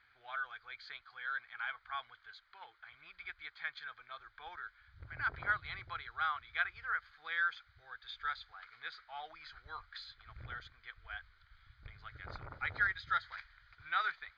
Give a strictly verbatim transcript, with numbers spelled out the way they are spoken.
water like Lake Saint Clair, and, and I have a problem with this boat. I need to get the attention of another boater. There might not be hardly anybody around. You got to either have flares or a distress flag, and this always works. You know, flares can get wet and things like that. So I carry a distress flag. Another thing,